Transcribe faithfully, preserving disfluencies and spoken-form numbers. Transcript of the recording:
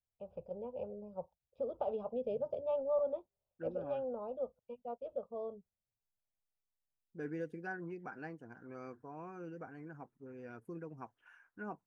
em phải cân nhắc em học chữ, tại vì học như thế nó sẽ nhanh hơn đấy, em Đúng sẽ rồi. nhanh nói được, nhanh giao tiếp được hơn. Bởi vì là thực ra như bạn anh chẳng hạn, ờ, có đứa bạn anh nó học về ờ, phương Đông học, nó học